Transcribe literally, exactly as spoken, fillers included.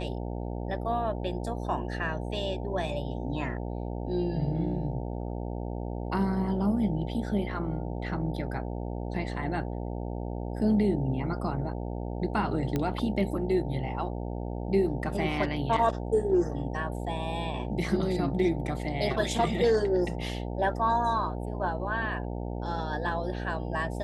แล้วก็เป็นเจ้าของคาเฟ่ด้วยอะไรอย่างเงี้ยอือืม มอ่าแล้วอย่างนี้พี่เคยทำทำเกี่ยวกับคล้ายๆแบบเครื่องดื่มอย่างเงี้ยมาก่อนว่าหรือเปล่าเอ่ยหรือว่าพี่เป็นคนดื่มอยู่แล้วดื่มกาแฟเป็นคนอะไรอย่างเงี้ย ชอบดื่มกาแฟ เดี๋ยวอืมชอบดื่มกาแฟเป็นคโอเคนชอบดื่มแล้วก็ฟีลแบบว่าเออเราทำร้าน